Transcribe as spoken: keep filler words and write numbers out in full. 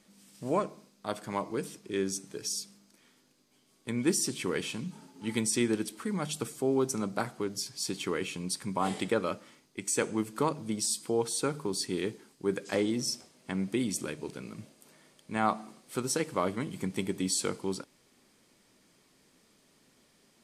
What I've come up with is this. In this situation, you can see that it's pretty much the forwards and the backwards situations combined together, except we've got these four circles here with A's and B's labelled in them. Now, for the sake of argument, you can think of these circles